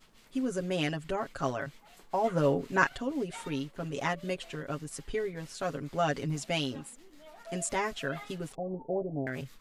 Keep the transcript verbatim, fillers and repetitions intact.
He was a man of dark color, although not totally free from the admixture of the superior southern blood in his veins. In stature, he was only ordinary,